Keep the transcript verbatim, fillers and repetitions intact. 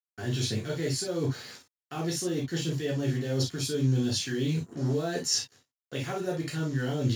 Interesting. Okay, so obviously Christian family, if your dad was pursuing ministry, what, like, how did that become your own?